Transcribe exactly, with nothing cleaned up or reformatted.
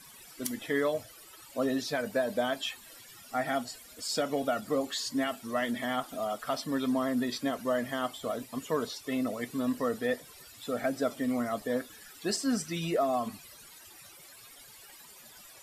the material. Well, I just had a bad batch. I have several that broke, snapped right in half. Uh, customers of mine, they snapped right in half, so I, I'm sort of staying away from them for a bit. So heads up to anyone out there. This is the um,